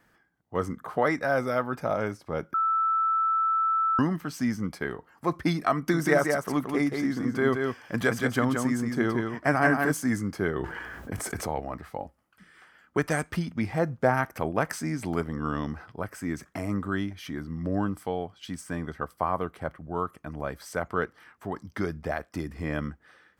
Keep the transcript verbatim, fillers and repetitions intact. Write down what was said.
Wasn't quite as advertised, but room for season two. Look, Pete, I'm enthusiastic, enthusiastic for Luke, for Luke Cage, Cage season, season two, two, and Jessica, and Jessica Jones, Jones season, season two, two, and Iron Fist season two. It's it's all wonderful. With that, Pete, we head back to Lexi's living room. Lexi is angry. She is mournful. She's saying that her father kept work and life separate for what good that did him.